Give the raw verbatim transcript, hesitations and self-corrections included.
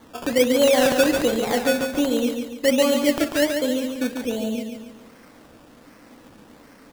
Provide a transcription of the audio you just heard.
The realization of the disease, the more difficult it is to stay.